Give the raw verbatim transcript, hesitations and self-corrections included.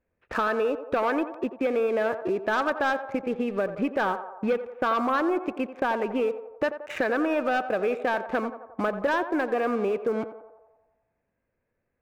स्थाने टॉनिक इत्यनेन एतावता स्थितिः वर्धिता यत् सामान्यचिकित्सालये तत्क्षणमेव प्रवेशार्थं मद्रास् नगरं नेतुं